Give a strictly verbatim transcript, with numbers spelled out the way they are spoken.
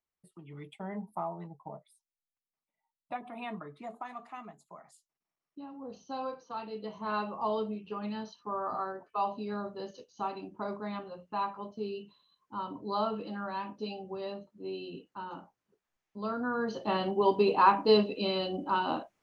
Would you return following the course? Doctor Handberg, do you have final comments for us? Yeah, we're so excited to have all of you join us for our twelfth year of this exciting program. The faculty um, love interacting with the uh, learners and will be active in uh,